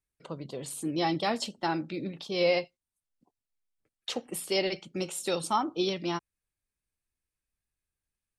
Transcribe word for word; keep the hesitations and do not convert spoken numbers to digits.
yapabilirsin. Yani gerçekten bir ülkeye çok isteyerek gitmek istiyorsan Airbnb